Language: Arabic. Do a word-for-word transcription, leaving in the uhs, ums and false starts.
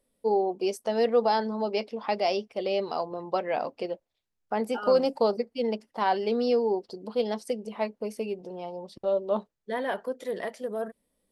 وبيستمروا بقى ان هما بياكلوا حاجة اي كلام او من بره او كده. فانتي اه كونك وظيفتي انك تتعلمي وبتطبخي لنفسك، دي حاجة كويسة جدا يعني، ما شاء الله. لا لا، كتر الاكل بره